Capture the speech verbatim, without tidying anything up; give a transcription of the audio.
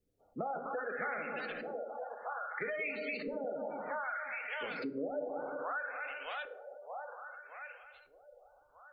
Mastercard. Crazy. What? What?